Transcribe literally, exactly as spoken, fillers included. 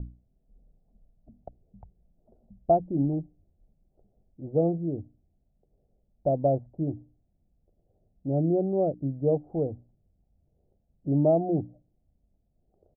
Paquinou, Janvier, Tabaski, Nyamienua Idjofwe, Imamu,